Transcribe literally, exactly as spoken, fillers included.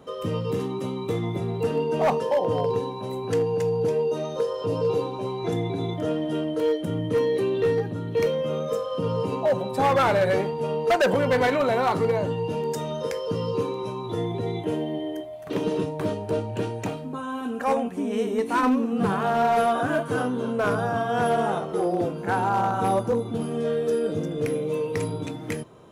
โอ้ผมชอบมากเลยตั้งแต่ผมยังเป็นวัยรุ่นเลยนะคุณเนี่ยบ้านของพี่ทำนาทำนาปลูกข้าวทุกมือ